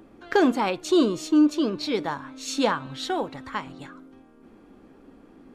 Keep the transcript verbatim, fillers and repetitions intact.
更在尽心尽致地享受着太阳。